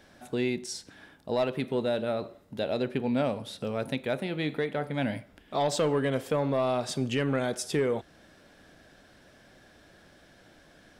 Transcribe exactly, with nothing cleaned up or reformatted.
Athletes, a lot of people that uh, that other people know. So I think I think it'll be a great documentary. Also, we're gonna film uh, some gym rats too.